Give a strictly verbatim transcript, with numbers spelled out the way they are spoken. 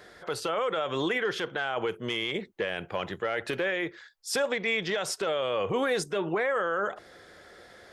Episode of Leadership Now with me, Dan Pontefract. Today, Sylvie Di Giusto, who is the wearer